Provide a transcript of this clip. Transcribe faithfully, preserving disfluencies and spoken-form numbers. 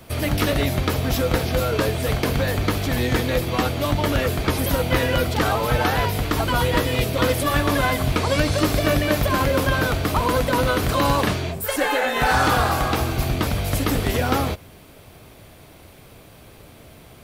Crédit, le cheveu je les ai coupés. J'ai mis une étoile dans mon nez. J'ai stoppé le chaos et la haine. À Paris la nuit, dans les soirées mondaines. On avait tous le métal urbain. En regardant notre corps, c'était bien. C'était bien.